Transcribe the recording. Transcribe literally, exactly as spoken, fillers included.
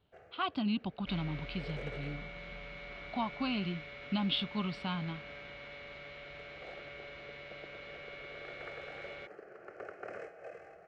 hata nilipokutwa na maambukizi ya V V U. Kwa kweli namshukuru sana.